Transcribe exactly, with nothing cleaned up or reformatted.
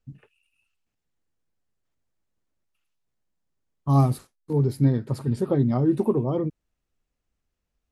ああ、そうですね。確かに世界にああいうところがある。